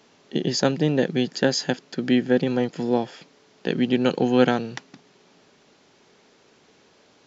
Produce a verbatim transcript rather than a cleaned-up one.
it is something that we just have to be very mindful of, that we do not overrun.